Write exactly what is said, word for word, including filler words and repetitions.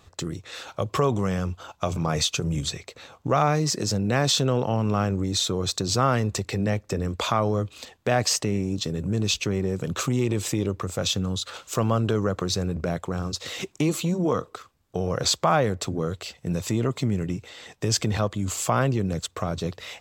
a program of Maestra Music. Rise is a national online resource designed to connect and empower backstage and administrative and creative theater professionals from underrepresented backgrounds. If you work or aspire to work in the theater community, this can help you find your next project